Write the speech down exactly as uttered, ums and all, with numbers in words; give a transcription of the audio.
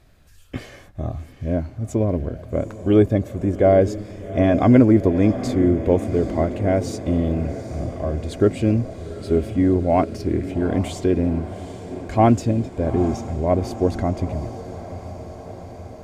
Uh, yeah, that's a lot of work, but really thankful for these guys. And I'm going to leave the link to both of their podcasts in uh, our description. So if you want to, if you're interested in content that is a lot of sports content,